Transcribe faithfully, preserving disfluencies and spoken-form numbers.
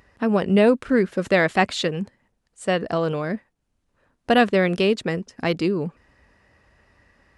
"I want no proof of their affection," said Elinor, "but of their engagement I do."